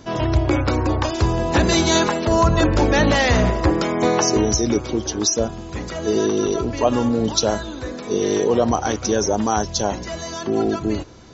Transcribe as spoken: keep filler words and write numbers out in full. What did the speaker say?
Senze le producer eh umfana omutsha eh olama ideas amatsha